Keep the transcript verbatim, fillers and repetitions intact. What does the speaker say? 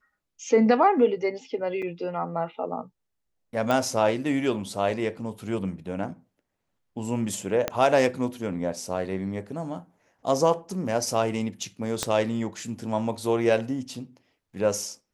Senin de var mı böyle deniz kenarı yürüdüğün anlar falan? Ya ben sahilde yürüyordum. Sahile yakın oturuyordum bir dönem. Uzun bir süre. Hala yakın oturuyorum gerçi sahile evim yakın ama azalttım ya sahile inip çıkmayı. O sahilin yokuşunu tırmanmak zor geldiği için biraz